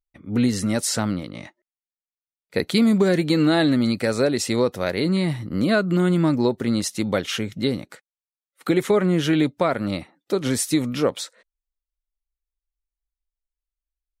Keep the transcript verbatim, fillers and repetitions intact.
близнец сомнения. Какими бы оригинальными ни казались его творения, ни одно не могло принести больших денег. В Калифорнии жили парни, тот же Стив Джобс,